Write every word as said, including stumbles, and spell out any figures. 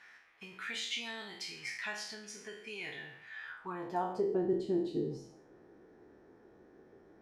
In Christianity, customs of the theatre were adopted by the churches.